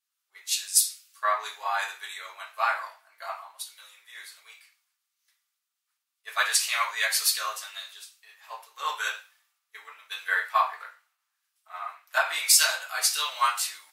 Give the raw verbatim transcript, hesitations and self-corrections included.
which is probably why the video went viral and got almost a million views in a week. If I just came out with the exoskeleton and just it helped a little bit, it wouldn't have been very popular. Um, that being said, I still want to